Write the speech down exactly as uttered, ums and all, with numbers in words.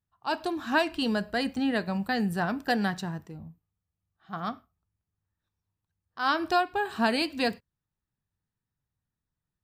और तुम हर कीमत पर इतनी रकम का इंतज़ाम करना चाहते हो। हाँ, आमतौर पर हर एक व्यक्ति